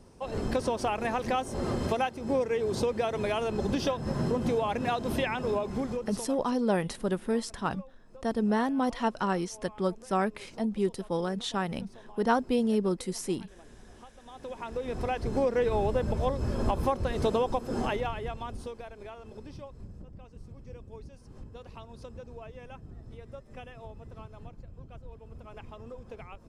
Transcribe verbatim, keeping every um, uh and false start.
ka soo saarnay halkaas falaati ugu horeeyay uu soo gaaro magaalada Muqdisho runtii waa arrin aad u fiican waa guul. And so I learned for the first time that a man might have eyes that looked dark and beautiful and shining without being able to see.